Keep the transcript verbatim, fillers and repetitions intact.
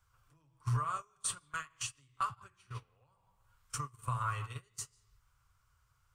will grow to match the upper jaw, provided